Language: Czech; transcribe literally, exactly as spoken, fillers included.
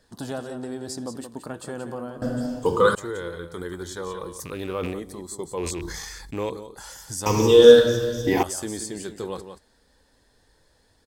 Protože já nevím, jestli Babiš pokračuje nebo ne. Pokračuje, to nevydržel ani dva dny, tu svou pauzu. No, za mě, já si myslím, že to vlastně